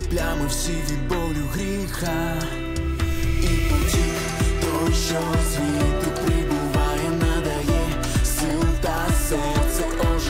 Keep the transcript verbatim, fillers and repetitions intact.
Плями всі від болю гріха. І потік той, що звідти прибуває, надає сил та серце оживає.